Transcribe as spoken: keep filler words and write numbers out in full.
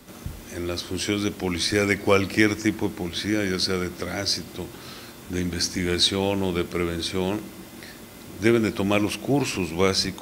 en las funciones de policía, de cualquier tipo de policía, ya sea de tránsito, de investigación o de prevención, deben de tomar los cursos básicos